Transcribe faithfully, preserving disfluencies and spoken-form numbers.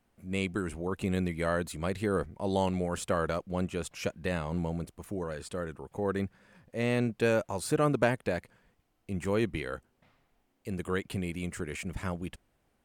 neighbors working in their yards. You might hear a lawnmower start up. One just shut down moments before I started recording. And uh, I'll sit on the back deck, enjoy a beer in the great Canadian tradition of how we